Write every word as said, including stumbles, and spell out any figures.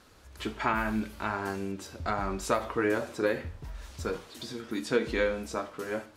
Japan and um, South Korea today. So specifically Tokyo and South Korea.